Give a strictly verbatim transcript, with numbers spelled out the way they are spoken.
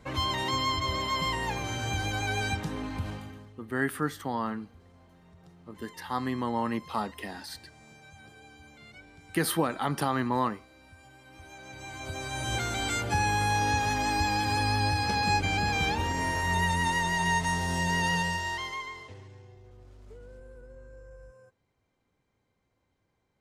The very first one of the Tommy Maloney podcast. Guess what? I'm Tommy Maloney.